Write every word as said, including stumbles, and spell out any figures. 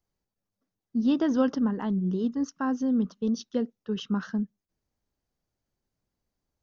Jeder sollte mal eine Lebensphase mit wenig Geld durchmachen.